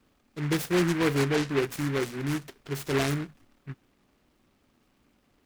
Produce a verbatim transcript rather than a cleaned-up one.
In this way he was able to achieve a unique crystalline